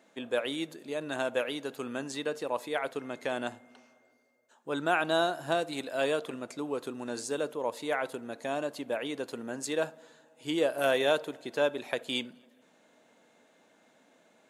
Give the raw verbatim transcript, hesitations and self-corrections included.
بالبعيد لأنها بعيدة المنزلة رفيعة المكانة. والمعنى هذه الآيات المتلوة المنزلة رفيعة المكانة بعيدة المنزلة هي آيات الكتاب الحكيم.